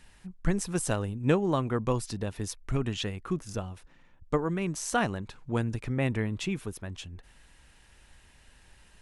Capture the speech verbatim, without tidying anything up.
Prince Vasily no longer boasted of his protege Kutuzov, but remained silent when the commander-in-chief was mentioned.